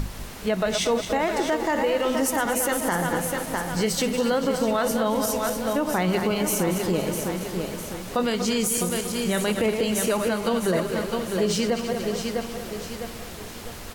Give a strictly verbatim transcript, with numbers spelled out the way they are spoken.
e abaixou perto da cadeira onde estava sentada. Gesticulando com as mãos, meu pai reconheceu o que é. Como eu disse, minha mãe pertencia ao candomblé, regida por